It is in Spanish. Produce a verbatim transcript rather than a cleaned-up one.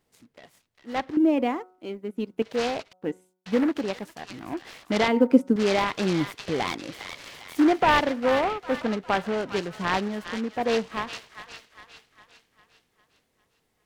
citas. La primera es decirte que, pues, yo no me quería casar, ¿no? No era algo que estuviera en mis planes. Sin embargo, pues con el paso de los años con mi pareja,